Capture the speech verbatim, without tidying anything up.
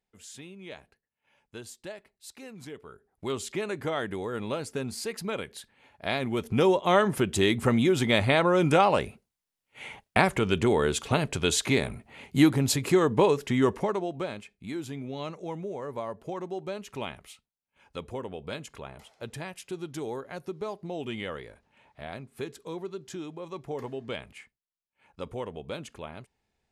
Seen yet. The Steck Skin Zipper will skin a car door in less than six minutes and with no arm fatigue from using a hammer and dolly. After the door is clamped to the skin, you can secure both to your portable bench using one or more of our portable bench clamps. The portable bench clamps attach to the door at the belt molding area and fits over the tube of the portable bench. The portable bench clamps